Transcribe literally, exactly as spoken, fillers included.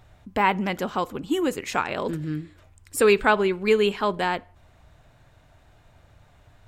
bad mental health when he was a child. Mm-hmm. So he probably really held that